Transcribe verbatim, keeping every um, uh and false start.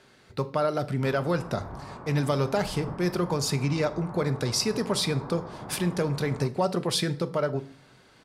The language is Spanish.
para la primera vuelta. En el balotaje, Petro conseguiría un cuarenta y siete por ciento frente a un treinta y cuatro por ciento para Gutiérrez.